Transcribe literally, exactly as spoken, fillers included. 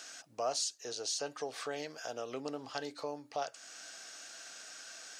Bus is a central frame and aluminum honeycomb platform.